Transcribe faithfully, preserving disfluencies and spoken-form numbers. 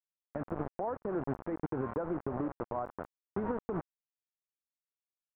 And so the bartender is safe because it doesn't dilute the vodka. These are some